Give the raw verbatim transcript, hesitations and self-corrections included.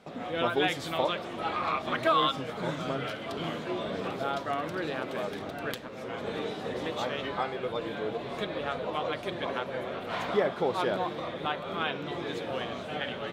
Yeah, like legs, and I was like, ah, I can't. uh, bro, I'm really happy. Really happy. Literally. And it looked like you enjoyed it. Couldn't be happy. Well, I couldn't be happy. Yeah, of course, I'm yeah. Not, like, I'm not disappointed anyway.